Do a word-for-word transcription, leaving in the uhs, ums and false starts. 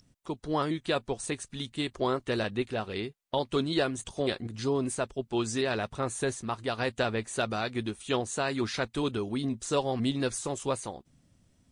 Co.U K pour s'expliquer. Elle a déclaré, Anthony Armstrong-Jones a proposé à la princesse Margaret avec sa bague de fiançailles au château de Windsor en mille neuf cent soixante.